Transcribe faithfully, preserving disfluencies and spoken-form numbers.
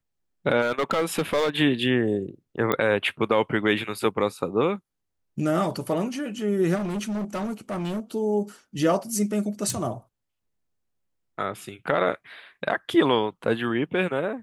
É, no caso, você fala de, de é, tipo, dar upgrade no seu processador? Não, estou falando de, de realmente montar um equipamento de alto desempenho computacional. Assim, cara, é aquilo, o Tide Reaper, né?